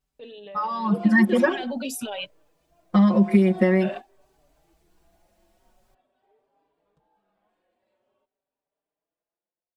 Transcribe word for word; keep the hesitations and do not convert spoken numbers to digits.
في اه النوت اسمها بوك اسمها كده. جوجل سلايد. اه اوكي تمام.